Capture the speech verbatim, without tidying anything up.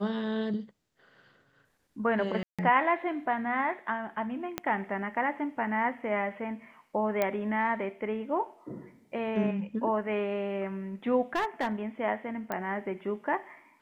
Bueno, pues acá las empanadas, a, a mí me encantan. Acá las empanadas se hacen o de harina de trigo eh, uh-huh. o de um, yuca, también se hacen empanadas de yuca.